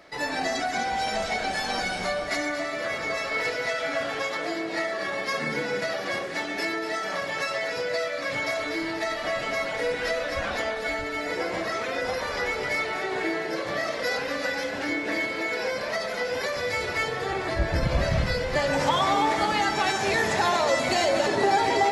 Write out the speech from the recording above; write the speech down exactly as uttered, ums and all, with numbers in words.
Then all